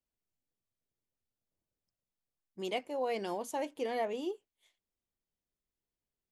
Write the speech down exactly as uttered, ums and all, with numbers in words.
Mirá qué bueno, ¿vos sabés que no la vi?